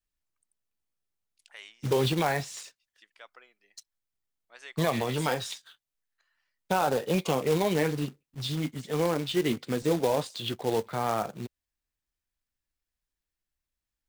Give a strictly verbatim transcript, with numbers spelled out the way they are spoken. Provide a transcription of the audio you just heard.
Aí, Bom demais. Tive que aprender. Mas aí, Não, bom é demais. Cara, então, eu não lembro de. Eu não lembro direito, mas eu gosto de colocar